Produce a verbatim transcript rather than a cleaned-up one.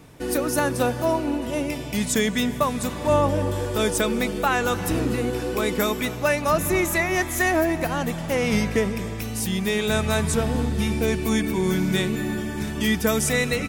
早散在空氣，如隨便放逐過去，來尋覓快樂天地，為求別為我施捨一些虛假的希冀，是你兩眼早已去背叛你，如投射你。